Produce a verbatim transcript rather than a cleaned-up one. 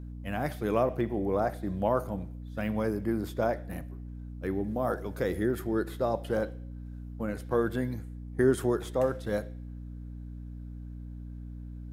And actually, a lot of people will actually mark them the same way they do the stack damper. They will mark, okay, here's where it stops at when it's purging, here's where it starts at,